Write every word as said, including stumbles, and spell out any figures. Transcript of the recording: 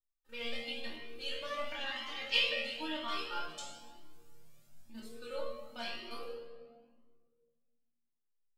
മേളയ്ക്കിട്ടും തീർമാന പ്രകടനത്തെ പ്രതികൂലമായി ബാധിച്ചു. News bureau, Malappuram.